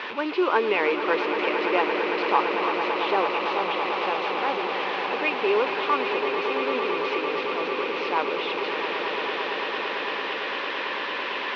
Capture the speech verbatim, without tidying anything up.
When two unmarried persons get together and talk upon such delicate subjects as the present, a great deal of confidence and intimacy is presently established.